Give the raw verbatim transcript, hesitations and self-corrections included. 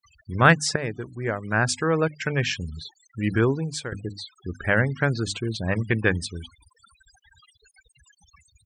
You might say that we are master electronicians, rebuilding circuits, repairing transistors and condensers.